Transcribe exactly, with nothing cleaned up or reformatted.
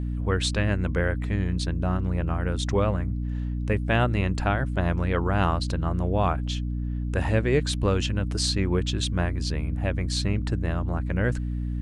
where stand the barracoons in Don Leonardo's dwelling, they found the entire family aroused and on the watch, the heavy explosion of the Sea Witch's magazine having seemed to them like an earthquake.